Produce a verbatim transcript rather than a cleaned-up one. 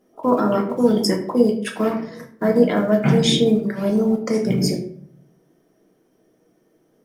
ko abakunze kwicwa ari abatishimiwe n'ubutegetsi